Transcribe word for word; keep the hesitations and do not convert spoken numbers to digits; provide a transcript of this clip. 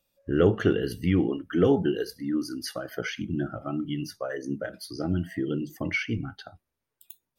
Local as View und Global as View sind zwei verschiedene Herangehensweisen beim Zusammenführen von Schemata.